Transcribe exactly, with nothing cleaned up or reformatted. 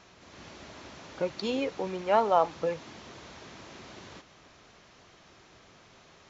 какие у меня лампы